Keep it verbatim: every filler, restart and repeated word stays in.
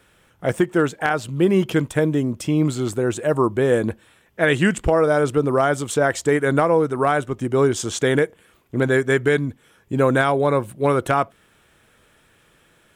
I think there's as many contending teams as there's ever been, and a huge part of that has been the rise of Sac State, and not only the rise, but the ability to sustain it. I mean, they, they've been, you know, now one of one of the top